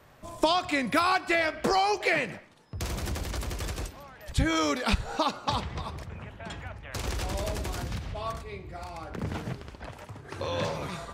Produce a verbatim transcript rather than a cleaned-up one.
Fucking goddamn broken! Dude! Oh my fucking god. Oh.